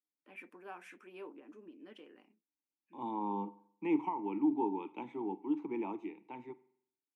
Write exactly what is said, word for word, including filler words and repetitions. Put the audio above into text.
但是不知道是不是也有原住民的这类。嗯，那块儿我路过过，但是我不是特别了解，但是